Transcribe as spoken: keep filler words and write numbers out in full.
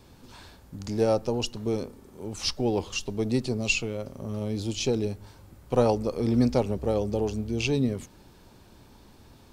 для того, чтобы в школах, чтобы дети наши изучали правила, элементарные правила дорожного движения.